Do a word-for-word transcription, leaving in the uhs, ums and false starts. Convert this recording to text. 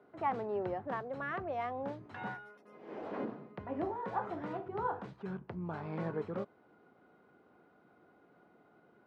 Chai mà nhiều vậy, làm cho má mày ăn. Mày đúng hết ớt còn hai chưa? Chết mẹ rồi cho đó.